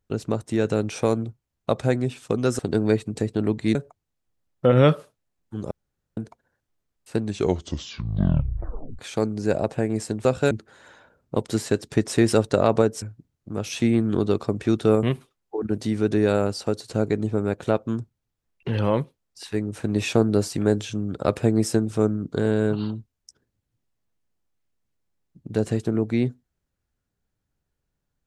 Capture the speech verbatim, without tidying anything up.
Das macht die ja dann schon abhängig von der, von irgendwelchen Technologien. Aha. Und finde ich auch, dass sie schon sehr abhängig sind. Sachen, ob das jetzt P Cs auf der Arbeit sind, Maschinen oder Computer, Hm. ohne die würde ja es heutzutage nicht mehr mehr klappen. Ja. Deswegen finde ich schon, dass die Menschen abhängig sind von ähm, der Technologie.